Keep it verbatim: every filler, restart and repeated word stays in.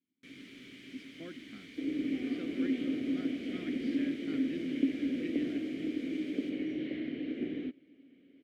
It's party time. It's celebration. It's not, it's not like a sad time. Disney, it isn't.